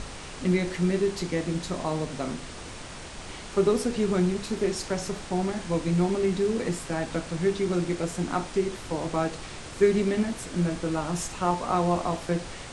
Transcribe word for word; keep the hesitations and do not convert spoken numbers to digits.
and we are committed to getting to all of them. For those of you who are new to the espresso format, what we normally do is that Doctor Hergy will give us an update for about thirty minutes, and then the last half hour of it